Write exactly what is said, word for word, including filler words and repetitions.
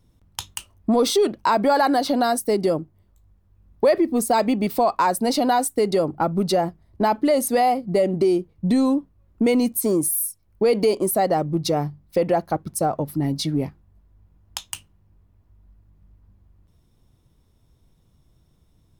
Moshood Abiola National Stadium, wey pipo sabi before as National Stadium Abuja, na place where dem dey do many things wey dey inside Abuja, Federal Capital of Nigeria.